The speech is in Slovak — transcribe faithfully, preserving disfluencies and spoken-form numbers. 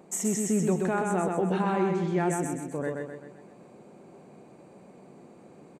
si si dokázal obhájiť jazvy, ktoré